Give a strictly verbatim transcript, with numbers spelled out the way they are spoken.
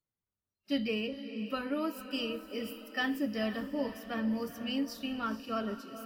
Today, Burrows Cave is considered a hoax by most mainstream archaeologists.